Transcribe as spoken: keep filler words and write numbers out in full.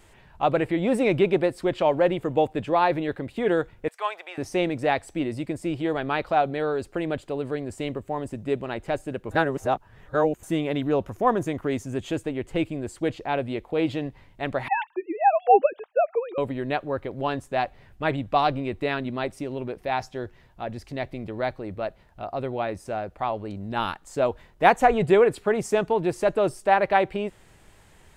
Uh, but if you're using a gigabit switch already for both the drive and your computer, it's going to be the same exact speed. As you can see here, my MyCloud Mirror is pretty much delivering the same performance it did when I tested it before. Without seeing any real performance increases, it's just that you're taking the switch out of the equation, and perhaps if you have a whole bunch of stuff going over your network at once that might be bogging it down, you might see a little bit faster uh, just connecting directly, but uh, otherwise uh, probably not. So that's how you do it. It's pretty simple. Just set those static I Ps.